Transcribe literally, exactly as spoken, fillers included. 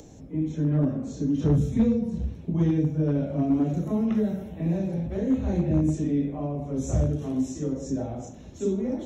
interneuron. So which are filled with uh, uh, mitochondria and have a very high density of uh, cytochrome C oxidase. So we actually